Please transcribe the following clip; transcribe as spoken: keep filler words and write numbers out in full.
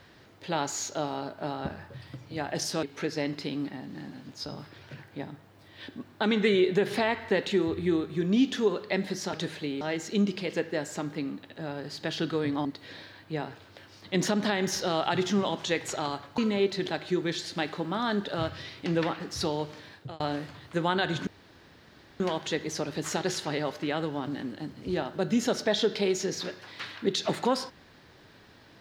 plus uh, uh, yeah, a certain presenting and, and so, yeah. I mean, the, the fact that you, you, you need to emphasize indicates that there's something uh, special going on. Yeah. And sometimes uh, additional objects are coordinated, like here is my command. Uh, in the one, so uh, the one additional object is sort of a satisfier of the other one. And, and yeah, but these are special cases, which of course